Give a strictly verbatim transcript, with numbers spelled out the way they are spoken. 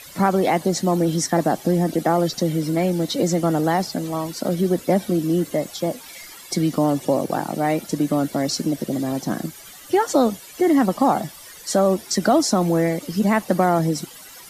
probably at this moment he's got about three hundred dollars to his name, which isn't going to last him long. So he would definitely need that check to be going for a while, right? To be going for a significant amount of time. He also didn't have a car. So to go somewhere, he'd have to borrow his